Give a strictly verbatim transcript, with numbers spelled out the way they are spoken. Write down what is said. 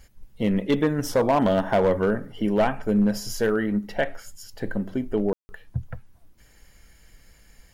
In Ibn Salama, however, he lacked the necessary texts to complete the work.